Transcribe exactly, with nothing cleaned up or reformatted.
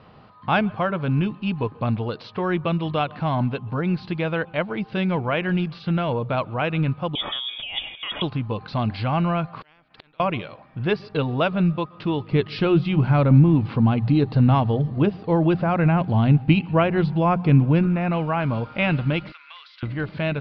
I'm part of a new ebook bundle at story bundle dot com that brings together everything a writer needs to know about writing and publishing specialty books on genre, craft, and audio. This eleven book toolkit shows you how to move from idea to novel, with or without an outline, beat writer's block and win NaNoWriMo, and make the most of your fantasy